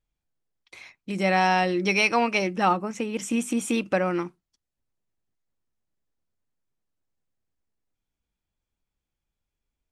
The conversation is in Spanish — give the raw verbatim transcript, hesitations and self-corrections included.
Literal, yo quedé como que la va a conseguir, sí, sí, sí, pero no.